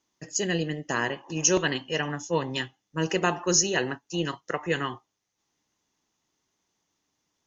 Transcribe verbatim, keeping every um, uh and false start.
L'azione alimentare, il giovane era una fogna, ma il kebab così, al mattino, proprio no.